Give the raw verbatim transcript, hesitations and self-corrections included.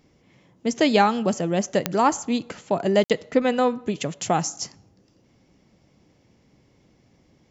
Mister Yang was arrested last week for alleged criminal breach of trust